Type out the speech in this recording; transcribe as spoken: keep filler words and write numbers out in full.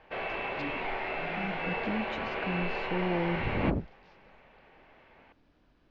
наркотическая соль